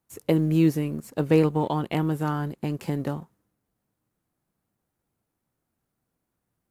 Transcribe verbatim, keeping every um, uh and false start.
and Musings, available on Amazon and Kindle.